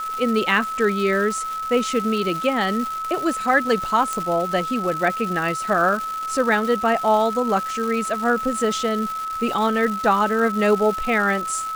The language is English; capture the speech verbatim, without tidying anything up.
In the after years, they should meet again, it was hardly possible that he would recognize her, surrounded by all the luxuries of her position, the honored daughter of noble parents.